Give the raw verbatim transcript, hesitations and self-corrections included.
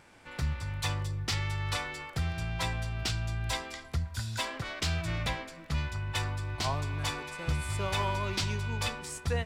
All night I saw you stand